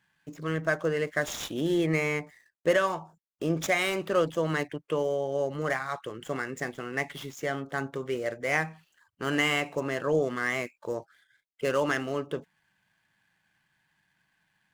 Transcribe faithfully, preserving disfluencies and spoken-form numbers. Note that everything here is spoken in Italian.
tipo nel Parco delle Cascine, però in centro, insomma, è tutto murato, insomma, nel senso non è che ci sia un tanto verde, eh? Non è come Roma, ecco, che Roma è molto